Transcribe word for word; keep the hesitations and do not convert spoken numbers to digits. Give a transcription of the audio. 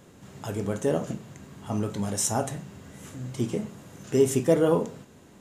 आगे बढ़ते रहो, हम लोग तुम्हारे साथ हैं, ठीक है। बेफिक्र रहो,